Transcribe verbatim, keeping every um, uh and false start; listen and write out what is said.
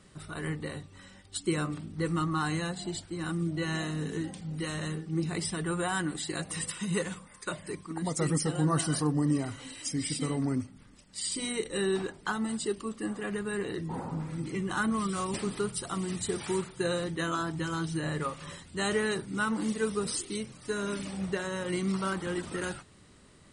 Vader der Stiam de Mamaia, stiam de, de Mihai Sadoveanu și atât erau toate cunoștințele. Cum ați ajuns să cunoașteți România? Sunt și pe români. Și uh, am început, într-adevăr, în anul nou, cu toți am început uh, de, la, de la zero. Dar uh, m-am îndrăgostit uh, de limba, de literatură.